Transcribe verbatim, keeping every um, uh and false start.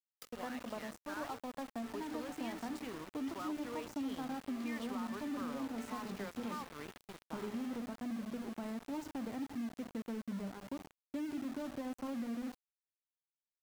kepada seluruh apotek dan tenaga kesehatan untuk menepuk sementara penyeluruhan pemberian resep obat sirup. Hal ini merupakan bentuk upaya kewaspadaan penyakit gagal ginjal akut yang diduga berasal dari